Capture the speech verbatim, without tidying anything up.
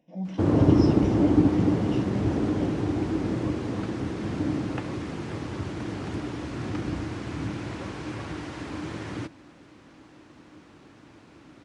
rencontrer avec succès, je vous